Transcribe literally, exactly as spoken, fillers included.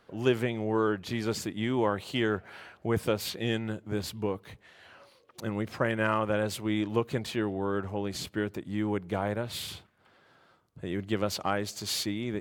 living word. Jesus, that you are here with us in this book. And we pray now that as we look into your word, Holy Spirit, that you would guide us, that you would give us eyes to see, that